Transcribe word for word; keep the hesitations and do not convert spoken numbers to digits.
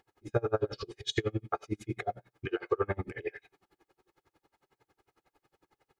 garantizada la sucesión pacífica de la corona imperial.